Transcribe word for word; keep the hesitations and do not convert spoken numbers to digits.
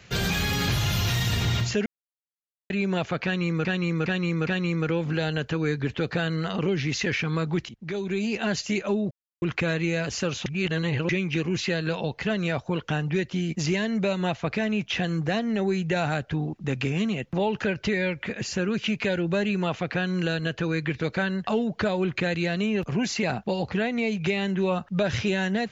مافەکانی مەکانی مەکانی مەکانی مرۆڤ لە نەتەوەیە گرتوەکان ڕۆژی سێشەمە گوتی گەورەی ئاستی ئەو ولکاریە سەرسوورگیرە جەنگی رووسیا لە ئۆکرانیا خۆڵقاندوێتی زیان بە مافەکانی چەندانەوەی داهاتوو دەگەیەنێت. ڤۆڵکەر تێرک سەرۆکی کاروباری مافەکان لە نەتەوەیە گرتوەکان ئەو کاولکاریانەی رووسیا بە ئۆکرانیای گەیاندووە بە خیانەت